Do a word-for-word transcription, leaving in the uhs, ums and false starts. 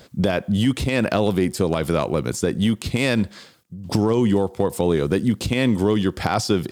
that you can elevate to a life without limits, that you can grow your portfolio, that you can grow your passive